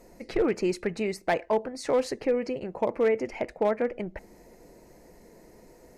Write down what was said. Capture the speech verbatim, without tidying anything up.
Security is produced by Open Source Security Incorporated headquartered in